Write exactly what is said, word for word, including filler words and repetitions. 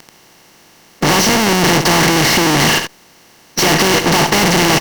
basa en un retorn efímer, ja que va perdre la